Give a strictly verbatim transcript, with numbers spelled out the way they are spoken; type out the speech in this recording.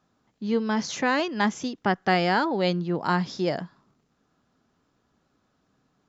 You must try Nasi Pattaya when you are here